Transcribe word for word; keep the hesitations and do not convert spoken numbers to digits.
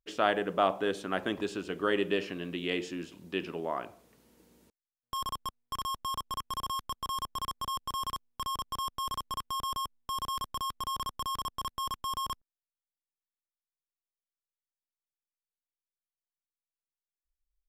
excited about this, and I think this is a great addition into Yaesu's digital line.